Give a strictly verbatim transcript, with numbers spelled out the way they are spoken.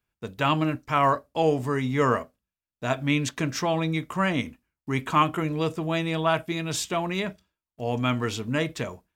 the dominant power over Europe. That means controlling Ukraine, reconquering Lithuania, Latvia, and Estonia, all members of NATO,